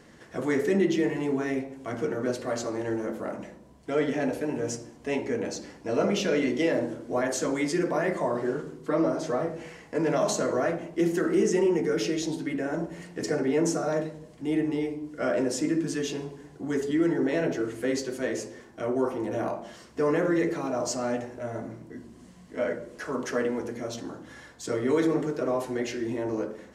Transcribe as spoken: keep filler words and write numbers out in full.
Have we offended you in any way by putting our best price on the internet up front? No, you hadn't offended us. Thank goodness. Now let me show you again why it's so easy to buy a car here from us, right? And then also, right, if there is any negotiations to be done, it's going to be inside, knee to knee, uh, in a seated position with you and your manager face to face, uh, working it out. Don't ever get caught outside um, uh, curb trading with the customer. So you always want to put that off and make sure you handle it